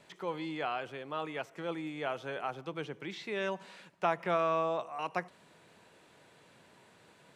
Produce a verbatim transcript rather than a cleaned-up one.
a že je malý a skvelý a že, a že dobre, že prišiel, tak, a tak